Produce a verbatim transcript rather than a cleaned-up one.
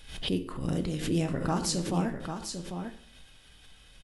He could if he ever got so far. Got so far.